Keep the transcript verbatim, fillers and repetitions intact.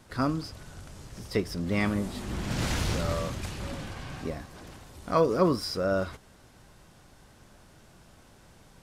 comes to take some damage. So yeah, oh, that was uh